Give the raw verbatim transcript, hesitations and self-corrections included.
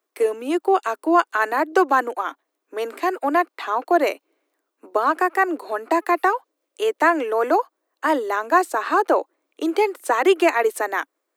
ᱠᱟᱹᱢᱤᱭᱟᱹ ᱠᱚ ᱟᱠᱚᱣᱟᱜ ᱟᱱᱟᱴ ᱫᱚ ᱵᱟᱹᱱᱩᱜᱼᱟ, ᱢᱮᱱᱠᱷᱟᱱ ᱚᱱᱟ ᱴᱷᱟᱶ ᱠᱚᱨᱮ ᱵᱟᱸᱠ ᱟᱠᱟᱱ ᱜᱷᱚᱱᱴᱟ ᱠᱟᱴᱟᱣ, ᱮᱛᱟᱝ ᱞᱚᱞᱚ ᱟᱨ ᱞᱟᱸᱜᱟ ᱥᱟᱦᱟᱣ ᱫᱚ ᱤᱧ ᱴᱷᱮᱱ ᱥᱟᱹᱨᱤᱜᱮ ᱟᱹᱲᱤᱥᱟᱱᱟᱜ ᱾